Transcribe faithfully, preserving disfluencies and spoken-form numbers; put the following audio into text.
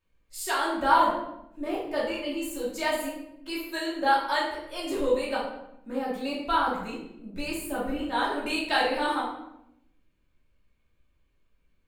ਸ਼ਾਨਦਾਰ! ਮੈਂ ਕਦੇ ਨਹੀਂ ਸੋਚਿਆ ਸੀ ਕੀ ਫ਼ਿਲਮ ਦਾ ਅੰਤ ਇੰਜ ਹੋਵੇਗਾ। ਮੈਂ ਅਗਲੇ ਭਾਗ ਦੀ ਬੇਸਬਰੀ ਨਾਲ ਉਡੀਕ ਕਰ ਰਿਹਾ ਹਾਂ।